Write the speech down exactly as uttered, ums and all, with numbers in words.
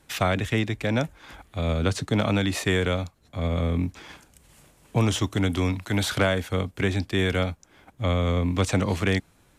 vaardigheden kennen. Uh, dat ze kunnen analyseren, um, onderzoek kunnen doen, kunnen schrijven, presenteren. Uh, wat zijn de overeenkomsten